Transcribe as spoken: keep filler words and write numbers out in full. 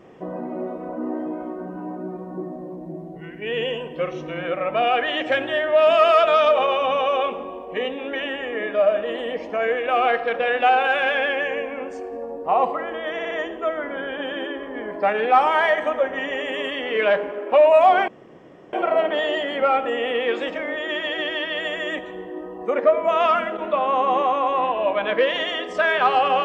Winterstürme wichen die Wonne, in milder Lichter leuchtet der Lenz, auf Linder liegt ein Leid und Giele, wundern über die sich wiegt, durch Wald und Oben Witze